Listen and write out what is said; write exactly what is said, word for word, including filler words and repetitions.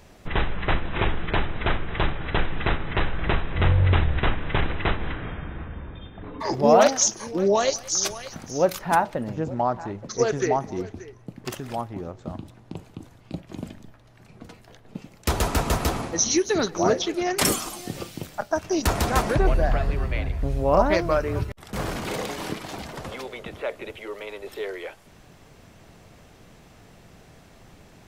What? What? What's happening? It's just Monty. It's just Monty. It's just Monty though, so. Is he using a glitch again? I thought they got rid of One that. One friendly remaining. What? Okay, buddy. You will be detected if you remain in this area.